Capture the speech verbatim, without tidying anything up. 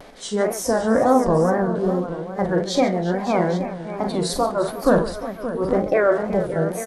She had set her elbow round me, and her chin in her hand, and to swung her foot with an air of indifference.